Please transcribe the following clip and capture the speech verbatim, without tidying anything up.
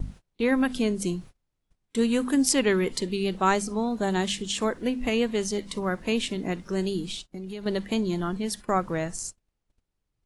Dear Mackenzie, do you consider it to be advisable that I should shortly pay a visit to our patient at Gleneesh and give an opinion on his progress?